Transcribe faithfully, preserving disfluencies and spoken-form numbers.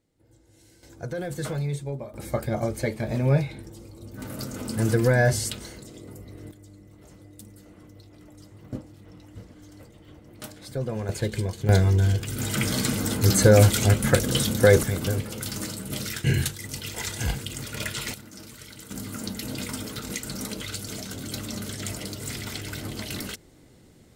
I don't know if this one's usable, but fuck it, I'll take that anyway. And the rest... Still don't want to take them off now, no. Until I spray paint them.